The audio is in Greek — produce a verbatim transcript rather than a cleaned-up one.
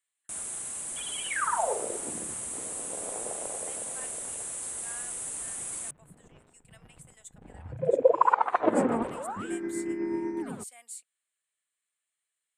δουλέψει και να έχεις ένση